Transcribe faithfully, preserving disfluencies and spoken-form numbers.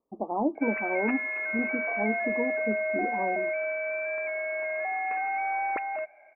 breiten Raum hielt die Kreuzigung Christi ein.